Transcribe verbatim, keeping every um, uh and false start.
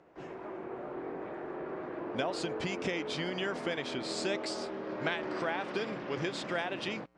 Nelson Piquet Junior finishes sixth. Matt Crafton with his strategy